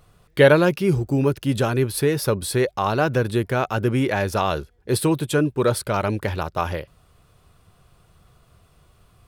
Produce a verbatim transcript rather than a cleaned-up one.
کیرالہ کی حکومت کی جانب سے سب سے اعلیٰ درجے کا ادبی اعزاز ایژوتچن پرسکارم کہلاتا ہے۔